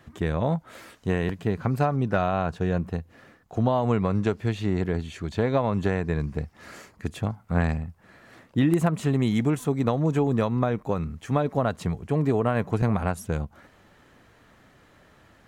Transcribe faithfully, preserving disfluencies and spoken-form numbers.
할게요. 예, 이렇게 감사합니다. 저희한테 고마움을 먼저 표시를 해주시고 제가 먼저 해야 되는데 그렇죠? 네. 일이삼칠 님이 이불 속이 너무 좋은 연말권, 주말권 아침. 쫑디 올 한 해 고생 많았어요.